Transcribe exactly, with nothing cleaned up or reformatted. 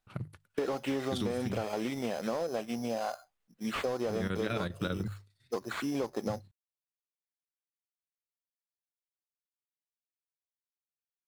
Pero aquí es donde es entra la línea, ¿no? La línea divisoria de entre lo, claro. lo que sí y lo que no.